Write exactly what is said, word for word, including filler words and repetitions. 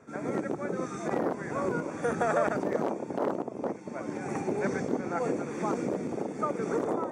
А вы уже поняли, что ты